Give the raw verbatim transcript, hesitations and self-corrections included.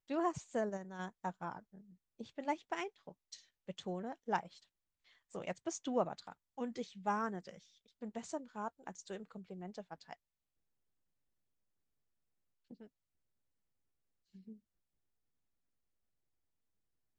Du hast Selena erraten. Ich bin leicht beeindruckt. Betone leicht. So, jetzt bist du aber dran. Und ich warne dich. Ich bin besser im Raten, als du im Komplimente verteilen.